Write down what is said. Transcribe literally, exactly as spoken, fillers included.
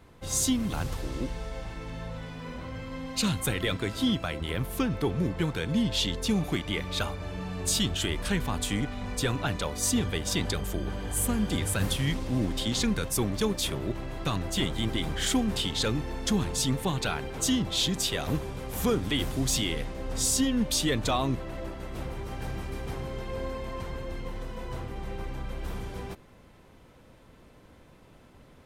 新蓝图。站在两个一百年奋斗目标的历史交汇点上，沁水开发区将按照县委县政府三定三区五提升的总要求，党建引领双提升，转型发展进十强，奋力谱写新篇章。